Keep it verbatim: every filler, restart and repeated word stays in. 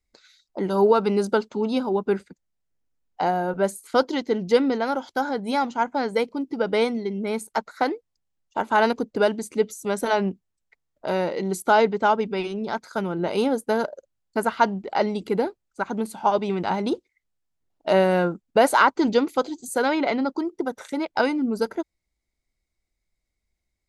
اللي هو بالنسبة لطولي هو بيرفكت. آه بس فترة الجيم اللي انا روحتها دي انا مش عارفة ازاي كنت ببان للناس اتخن. مش عارفة هل انا كنت بلبس لبس مثلا آه الستايل بتاعه بيبيني اتخن ولا ايه، بس ده كذا حد قال لي كده، كذا حد من صحابي من اهلي. آه بس قعدت الجيم في فترة الثانوي لان انا كنت بتخنق قوي من المذاكرة.